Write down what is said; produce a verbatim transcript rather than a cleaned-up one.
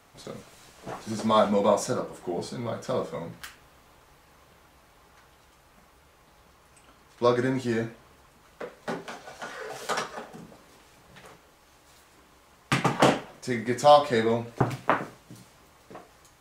So this is my mobile setup, of course, in my telephone. Plug it in here. Take a guitar cable,